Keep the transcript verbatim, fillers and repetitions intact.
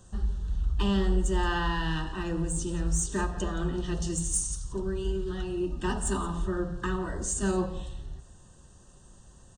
And uh, I was, you know, strapped down and had to scream my guts off for hours. So